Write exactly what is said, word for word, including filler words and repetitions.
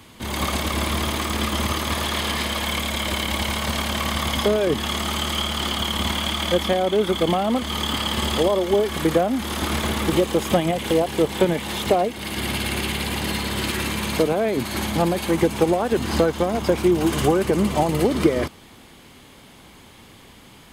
So that's how it is at the moment. A lot of work to be done to get this thing actually up to a finished state. But hey, I'm actually get delighted so far. It's actually working on wood gas.